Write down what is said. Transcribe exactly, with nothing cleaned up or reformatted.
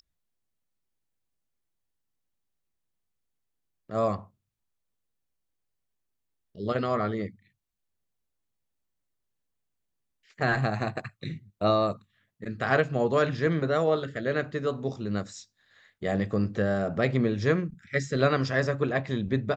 اه، الله ينور عليك. اه، انت عارف موضوع الجيم ده هو اللي خلاني ابتدي اطبخ لنفسي. يعني كنت آه، باجي من الجيم احس ان انا مش عايز اكل اكل البيت